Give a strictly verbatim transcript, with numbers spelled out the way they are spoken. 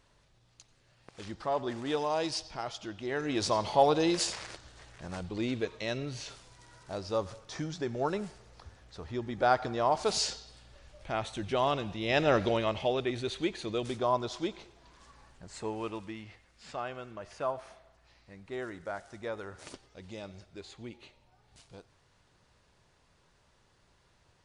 As you probably realize, Pastor Gary is on holidays, and I believe it ends as of Tuesday morning, so he'll be back in the office. Pastor John and Deanna are going on holidays this week, so they'll be gone this week. And so it'll be Simon, myself, and Gary back together again this week. But